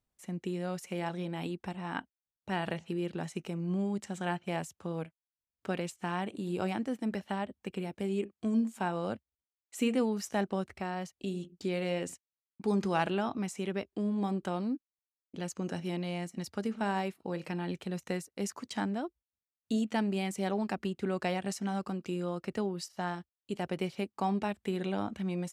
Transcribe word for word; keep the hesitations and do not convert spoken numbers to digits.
sentido, si hay alguien ahí para, para recibirlo. Así que muchas gracias por, por estar. Y hoy, antes de empezar, te quería pedir un favor. Si te gusta el podcast y quieres puntuarlo, me sirve un montón las puntuaciones en Spotify o el canal que lo estés escuchando. Y también si hay algún capítulo que haya resonado contigo, que te gusta y te apetece compartirlo, también me